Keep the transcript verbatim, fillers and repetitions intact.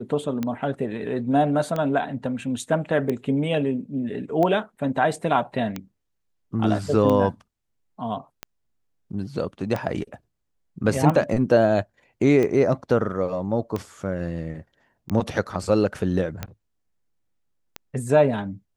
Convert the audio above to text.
بتوصل لمرحلة الإدمان مثلا، لا أنت مش مستمتع بالكمية ال- الأولى، فأنت عايز تلعب تاني على أساس إن بالظبط. آه بالظبط، دي حقيقة. يا بس انت عم. انت ايه ايه اكتر موقف آه، مضحك حصل لك في اللعبة؟ إزاي يعني؟